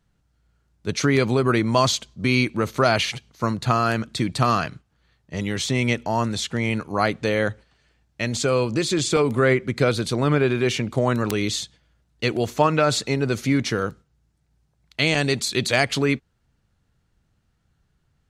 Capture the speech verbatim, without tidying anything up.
The tree of liberty must be refreshed from time to time. And you're seeing it on the screen right there. And so this is so great because it's a limited edition coin release. It will fund us into the future. And it's it's actually